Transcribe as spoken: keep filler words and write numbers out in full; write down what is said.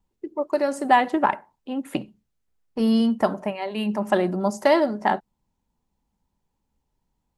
E por curiosidade vai. Enfim. E então tem ali, então falei do mosteiro, do teatro.